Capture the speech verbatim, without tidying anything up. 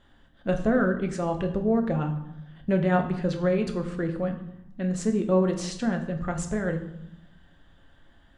A third exalted the war god, no doubt because raids were frequent and the city owed its strength and prosperity.